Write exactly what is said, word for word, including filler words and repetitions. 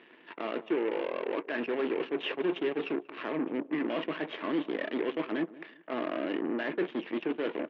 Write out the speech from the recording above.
呃，就我感觉我有时候球都接不住，还有羽毛球还强一些，有时候还能呃来个几局就这种。